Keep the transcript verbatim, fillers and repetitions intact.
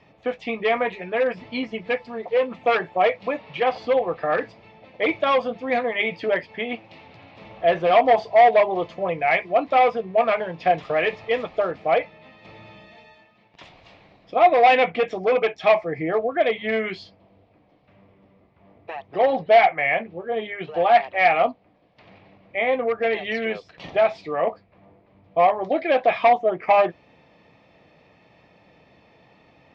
fifteen damage, and there's easy victory in third fight with just silver cards. eight thousand three hundred eighty-two X P as they almost all level to twenty-nine. one thousand one hundred ten credits in the third fight. So now the lineup gets a little bit tougher here. We're going to use Batman. Gold Batman. We're going to use Black, Black Adam. And we're going to use Deathstroke. Uh, we're looking at the health of the card.